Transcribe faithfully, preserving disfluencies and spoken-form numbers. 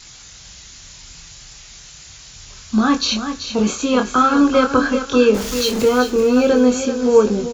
Матч Россия-Англия по хоккею. Чемпионат мира на сегодня.